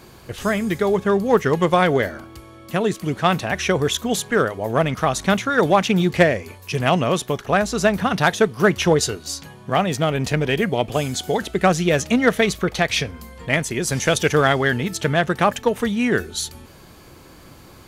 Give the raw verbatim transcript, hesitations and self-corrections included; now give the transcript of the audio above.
A frame to go with her wardrobe of eyewear. Kelly's blue contacts show her school spirit while running cross-country or watching U K. Janelle knows both glasses and contacts are great choices. Ronnie's not intimidated while playing sports because he has in-your-face protection. Nancy has entrusted her eyewear needs to Maverick Optical for years.